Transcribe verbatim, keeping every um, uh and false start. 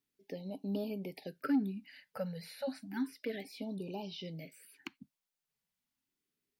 mérite d'être connu comme source d'inspiration de la jeunesse.